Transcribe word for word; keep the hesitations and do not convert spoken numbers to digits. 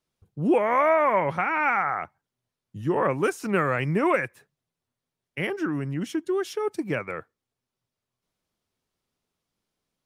Whoa, ha! You're a listener. I knew it. Andrew and you should do a show together.